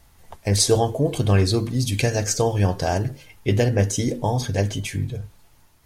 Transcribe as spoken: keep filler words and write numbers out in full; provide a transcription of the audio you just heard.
Elle se rencontre dans les oblys du Kazakhstan oriental et d'Almaty entre d'altitude.